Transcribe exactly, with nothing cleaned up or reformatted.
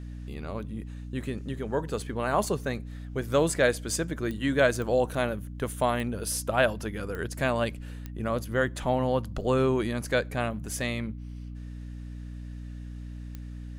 You know, you you can you can work with those people. And I also think with those guys specifically, you guys have all kind of defined a style together. It's kind of like, you know, it's very tonal. It's blue. You know, it's got kind of the same